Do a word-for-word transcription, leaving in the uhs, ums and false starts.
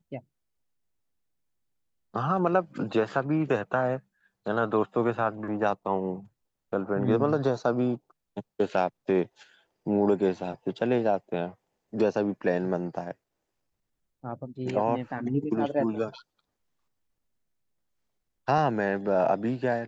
हाँ मतलब जैसा भी रहता है है ना, दोस्तों के साथ भी जाता हूँ, गर्लफ्रेंड के, हम्म। मतलब जैसा भी के हिसाब से, मूड के हिसाब से चले जाते हैं, जैसा भी प्लान बनता है। आप अभी और अपने फैमिली के स्कूल साथ रहते स्कूल हैं? का, हाँ मैं ब- अभी क्या है,